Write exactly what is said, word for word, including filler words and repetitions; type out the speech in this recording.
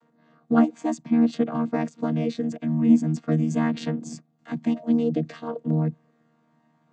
White says parents should offer explanations and reasons for these actions. I think we need to talk more